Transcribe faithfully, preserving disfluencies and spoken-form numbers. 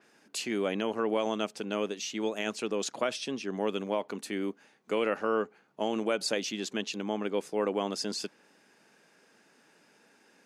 to. I know her well enough to know that she will answer those questions. You're more than welcome to go to her own website. She just mentioned a moment ago, Florida Wellness Institute.